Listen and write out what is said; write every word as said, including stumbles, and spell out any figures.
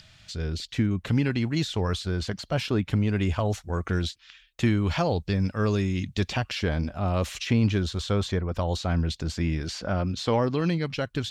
to community resources, especially community health workers, to help in early detection of changes associated with Alzheimer's disease. Um, so our learning objectives